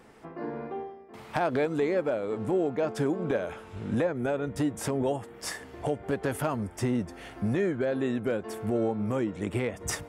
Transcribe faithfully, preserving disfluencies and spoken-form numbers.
Herren lever, våga tro det, lämna den tid som gått. Hoppet är framtid, nu är livet vår möjlighet.